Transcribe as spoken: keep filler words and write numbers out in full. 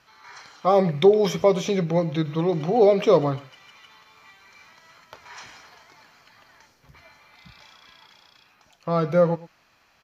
Am două sute patruzeci și cinci de dolari. Bă, am ceva bani. Hai, de acolo.